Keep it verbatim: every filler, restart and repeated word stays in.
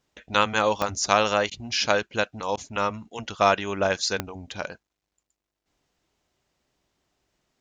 nahm er auch an zahlreichen Schallplattenaufnahmen und Radio-Live-Sendungen teil.